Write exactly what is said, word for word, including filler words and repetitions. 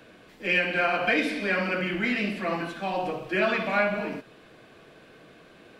And uh, basically I'm going to be reading from, it's called the Daily Bible.